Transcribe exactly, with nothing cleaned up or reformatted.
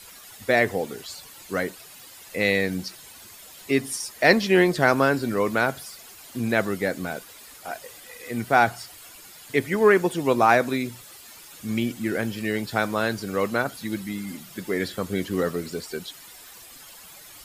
bag holders, right? And its engineering timelines and roadmaps never get met. Uh, in fact, if you were able to reliably meet your engineering timelines and roadmaps, you would be the greatest company to ever existed.